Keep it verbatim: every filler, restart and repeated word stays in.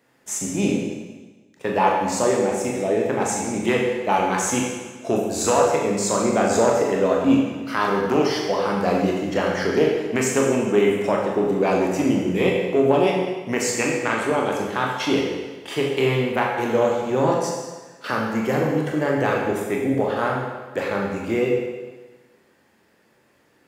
مسیحی که در عیسی مسیح آیات مسیحی میگه در مسیح ذات انسانی و ذات الهی هر دوش با هم در یکی جمع شده، مثل اون ویو پارتیکل دوالتی میمونه. به عنوان مثل منظورم از این حرف چیه؟ که علم و الهیات همدیگر رو میتونن در گفتگو با هم به همدیگه